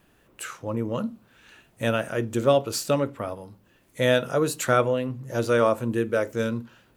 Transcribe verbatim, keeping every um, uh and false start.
twenty-one, and I, I developed a stomach problem. And I was traveling, as I often did back then,